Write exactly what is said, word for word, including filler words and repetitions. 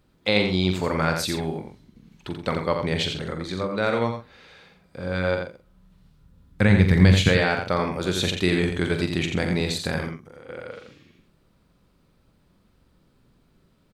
ennyi információ tudtam kapni esetleg a vízilabdáról. Uh, rengeteg meccsre jártam, az összes tévéközvetítést megnéztem. Uh,